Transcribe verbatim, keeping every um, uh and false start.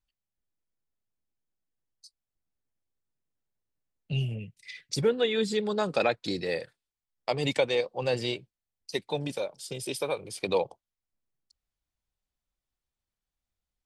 うん。自分の友人もなんかラッキーで、アメリカで同じ結婚ビザ申請してたんですけど、